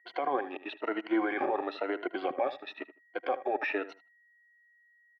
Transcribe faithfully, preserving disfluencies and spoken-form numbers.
Сторонние и справедливые реформы Совета Безопасности – это общая цель.